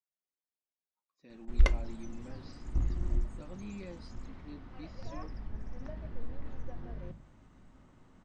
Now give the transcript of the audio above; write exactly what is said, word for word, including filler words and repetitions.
Terwi ɣer yemma-s, teɣli-as-d, tebdi tsu.